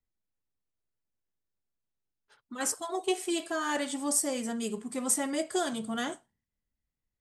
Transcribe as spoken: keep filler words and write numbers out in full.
Mas como que fica a área de vocês, amigo? Porque você é mecânico, né?